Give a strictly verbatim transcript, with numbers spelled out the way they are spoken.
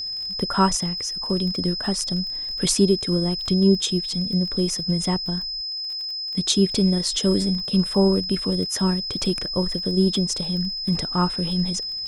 The Cossacks, according to their custom, proceeded to elect a new chieftain in the place of Mazeppa. The chieftain thus chosen came forward before the Tsar to take the oath of allegiance to him and to offer him his